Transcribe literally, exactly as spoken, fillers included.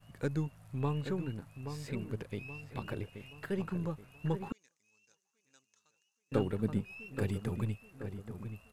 ꯑꯗꯨ ꯃꯥꯡꯖꯧꯅꯅ ꯁꯤꯡꯕꯗ ꯑꯩ ꯄꯥꯈꯠꯂꯤ꯫ ꯀꯔꯤꯒꯨꯝꯕ ꯃꯈꯣꯏꯅ ꯇꯧꯔꯕꯗꯤ ꯀꯔꯤ ꯇꯧꯒꯅꯤ? ꯀꯔꯤ ꯇꯧꯒꯅꯤ?